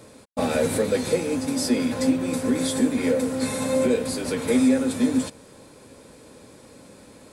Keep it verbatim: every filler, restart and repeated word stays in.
Live from the K A T C T V three studios, this is Acadiana's News.